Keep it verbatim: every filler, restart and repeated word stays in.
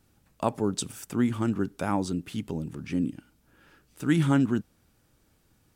upwards of three hundred thousand people in Virginia. three hundred